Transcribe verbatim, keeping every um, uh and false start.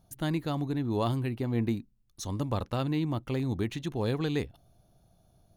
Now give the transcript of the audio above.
പാകിസ്ഥാനി കാമുകനെ വിവാഹം കഴിക്കാൻ വേണ്ടി സ്വന്തം ഭർത്താവിനെയും മക്കളെയും ഉപേക്ഷിച്ച് പോയവളല്ലേ?